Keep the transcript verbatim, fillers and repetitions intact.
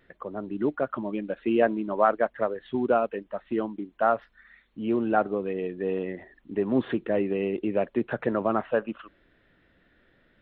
con Andy Lucas, como bien decías, Nino Vargas, Travesura, Tentación, Vintage y un largo de, de, de música y de, y de artistas que nos van a hacer disfrutar